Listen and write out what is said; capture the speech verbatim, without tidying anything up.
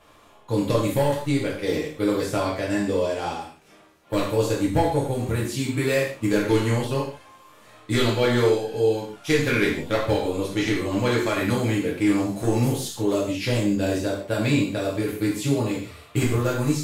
con toni forti, perché quello che stava accadendo era qualcosa di poco comprensibile, di vergognoso. Io non voglio, oh, ci entreremo tra poco nello specifico, non voglio fare nomi perché io non conosco la vicenda esattamente alla perfezione e i protagonisti